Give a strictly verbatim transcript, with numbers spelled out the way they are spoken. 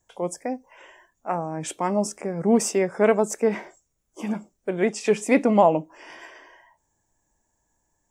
Škotske, uh, Španjolske, Rusije, Hrvatske, you know, reći ćeš svijetu malom.